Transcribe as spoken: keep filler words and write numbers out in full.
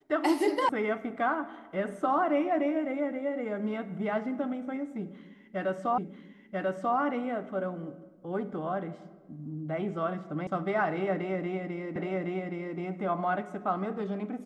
Então, você você ia ficar, é só areia, areia, areia, areia, areia. A minha viagem também foi assim. Era só, era só areia, foram oito horas, dez horas também. Só ver areia, areia, areia, areia, areia, areia, areia, areia. Tem uma hora que você fala, meu Deus, eu nem preciso